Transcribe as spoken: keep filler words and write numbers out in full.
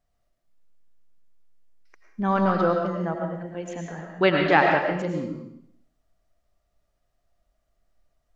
No, no, yo pensé, no, pensé en un país tan raro. Bueno, ya, ya pensé en uno.